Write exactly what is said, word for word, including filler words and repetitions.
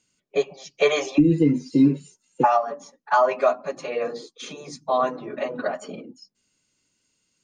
It, it is used in soups, salads, aligot potatoes, cheese fondue, and gratins.